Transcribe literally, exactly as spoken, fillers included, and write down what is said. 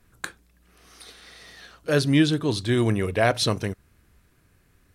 As musicals do when you adapt something,